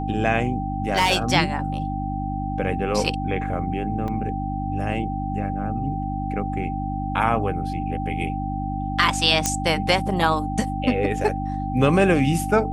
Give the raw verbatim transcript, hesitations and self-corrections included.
Light Yagami. Light Yagami. Pero yo lo, sí. le cambié el nombre. Light Yagami. Creo que. Ah, bueno, sí, le pegué. Así es, de Death Note. Exacto. No me lo he visto.